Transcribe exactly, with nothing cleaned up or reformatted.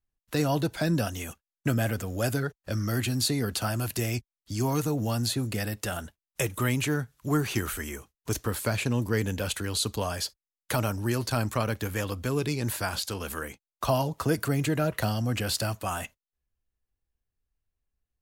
They all depend on you. No matter the weather, emergency, or time of day, you're the ones who get it done. At Grainger, we're here for you with professional-grade industrial supplies. Count on real-time product availability and fast delivery. Call, click Grainger dot com, or just stop by.